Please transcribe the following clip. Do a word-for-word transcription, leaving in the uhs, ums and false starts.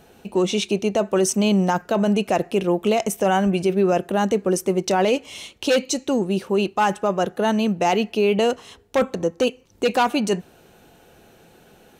कोशिश की तो पुलिस ने नाकाबंदी करके रोक लिया। इस दौरान बीजेपी वर्करां ते पुलिस के विचाले खिच्च-धू भी हुई। भाजपा वर्करां ने बैरीकेड पुट दिते ते काफ़ी